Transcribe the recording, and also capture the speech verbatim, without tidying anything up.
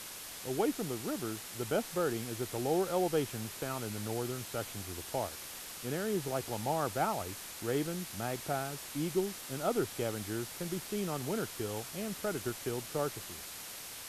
Away from the rivers, the best birding is at the lower elevations found in the northern sections of the park. In areas like Lamar Valley, ravens, magpies, eagles, and other scavengers can be seen on winter-kill and predator-killed carcasses.